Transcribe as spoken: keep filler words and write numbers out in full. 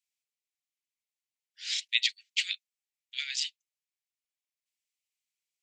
Mais du coup, tu vois, ouais, vas-y.